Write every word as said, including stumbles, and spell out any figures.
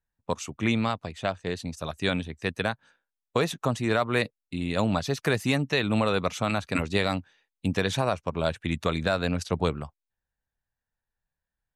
por su clima, paisajes, instalaciones, etcétera, o es considerable y aún más, es creciente el número de personas que nos llegan interesadas por la espiritualidad de nuestro pueblo?